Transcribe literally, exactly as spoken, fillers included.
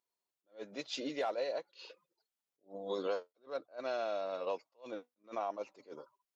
ما مديتش ايدي على اي اكل، وغالبا انا غلطان ان انا عملت كده.